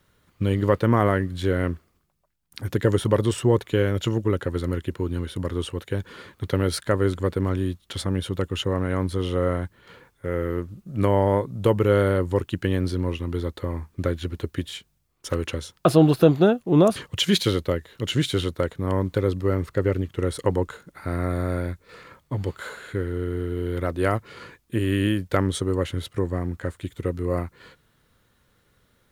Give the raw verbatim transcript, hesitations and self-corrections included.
No i Gwatemala, gdzie te kawy są bardzo słodkie, znaczy w ogóle kawy z Ameryki Południowej są bardzo słodkie, natomiast kawy z Gwatemali czasami są tak oszałamiające, że no dobre worki pieniędzy można by za to dać, żeby to pić cały czas. A są dostępne u nas? Oczywiście, że tak. Oczywiście, że tak. No teraz byłem w kawiarni, która jest obok, e, obok e, radia i tam sobie właśnie spróbowałem kawki, która była